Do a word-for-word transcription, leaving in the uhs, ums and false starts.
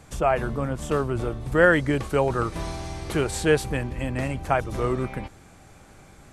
Are going to serve as a very good filter to assist in, in any type of odor control.